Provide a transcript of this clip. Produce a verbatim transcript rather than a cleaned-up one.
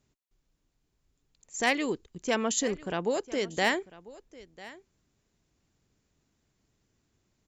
салют у тебя машинка работает да